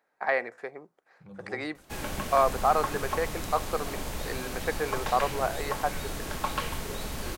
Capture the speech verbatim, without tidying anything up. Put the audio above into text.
عاني فاهم، فتلاقيه اه بيتعرض لمشاكل اكتر من المشاكل اللي بيتعرض لها اي حد في